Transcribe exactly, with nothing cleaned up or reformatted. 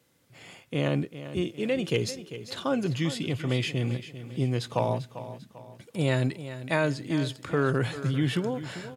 And, and in, in any case, in any case tons of juicy information in this call. And, and as is per the usual,